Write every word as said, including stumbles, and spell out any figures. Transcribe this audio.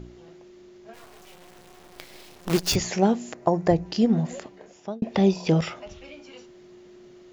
вячеслав алдакимов фантазер.